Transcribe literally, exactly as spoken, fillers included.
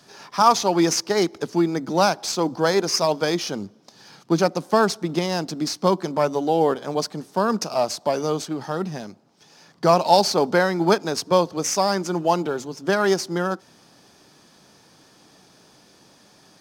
How shall we escape if we neglect so great a salvation, which at the first began to be spoken by the Lord and was confirmed to us by those who heard him? God also bearing witness both with signs and wonders, with various miracles,